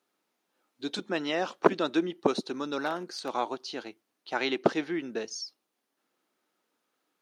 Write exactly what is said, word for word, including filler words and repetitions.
De toute manière, plus d'un demi-poste monolingue sera retiré, car il est prévu une baisse.